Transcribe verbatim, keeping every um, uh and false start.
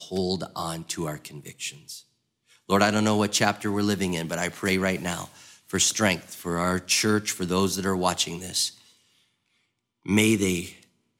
hold on to our convictions. Lord, I don't know what chapter we're living in, but I pray right now for strength for our church, for those that are watching this. May they